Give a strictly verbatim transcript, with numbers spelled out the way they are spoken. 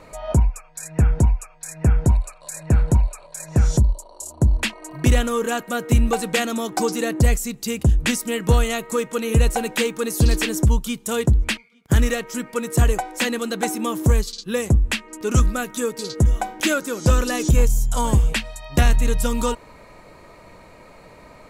बिरानो रातमा तीन बजे बिहान म खोजिरा ट्याक्सी ठिक बीस मिनट भयो यहाँ कोही पनि हिँडेको छैन केही पनि सुनेको छैन स्पुकी थैट हानिरा ट्रिप पनि छाड्यो चाहिने भन्दा बेसी म फ्रेश ले त्यो रुखमा के हो त्यो के हो त्यो डर लागे केस अँ डाँतिर जङ्गल